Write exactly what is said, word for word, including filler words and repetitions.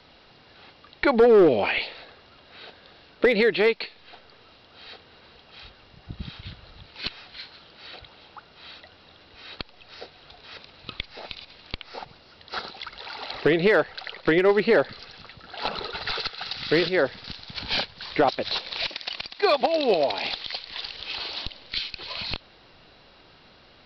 Good boy. Bring it here, Jake. Bring it here. Bring it over here. Bring it here. Drop it. Good boy.